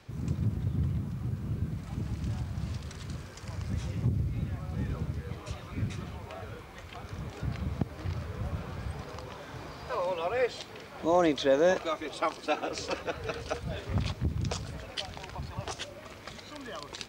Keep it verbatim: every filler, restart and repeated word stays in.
Hello, Norris. Morning, Trevor. Look off your top tars.